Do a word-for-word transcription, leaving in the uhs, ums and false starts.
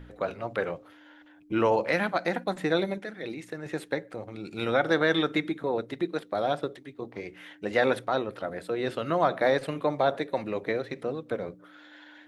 cual, ¿no? Pero lo era, ba- era considerablemente realista en ese aspecto. En lugar de ver lo típico, típico espadazo, típico que le- ya la espada lo atravesó y eso, no, acá es un combate con bloqueos y todo, pero